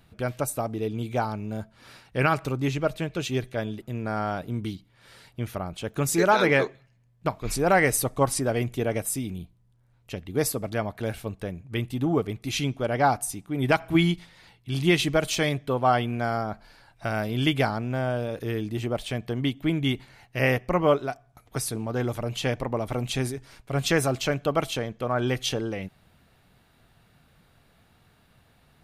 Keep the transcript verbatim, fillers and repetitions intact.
pianta stabile il Nigan e un altro dieci per cento circa in, in, in B in Francia. E considerate che, che no, considerate che soccorsi da venti ragazzini, cioè di questo parliamo a Clairefontaine, ventidue venticinque ragazzi, quindi da qui il dieci per cento va in, uh, in Ligue uno e il dieci per cento in B, quindi è proprio la, questo è il modello francese, proprio la francese, francese al cento per cento, no? È l'eccellenza.